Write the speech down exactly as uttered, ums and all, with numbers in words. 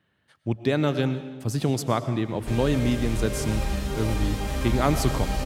moderneren Versicherungsmakern eben auf neue Medien setzen, irgendwie gegen anzukommen.